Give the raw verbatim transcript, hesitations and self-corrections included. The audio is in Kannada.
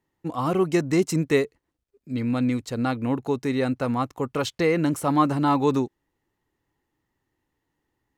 ನಿಮ್ ಆರೋಗ್ಯದ್ದೇ ಚಿಂತೆ. ನಿಮ್ಮನ್ ನೀವ್ ಚೆನ್ನಾಗ್ ನೋಡ್ಕೊತೀರಿ ಅಂತ ಮಾತ್ ಕೊಟ್ರಷ್ಟೇ ನಂಗ್ ಸಮಾಧಾನ ಆಗೋದು.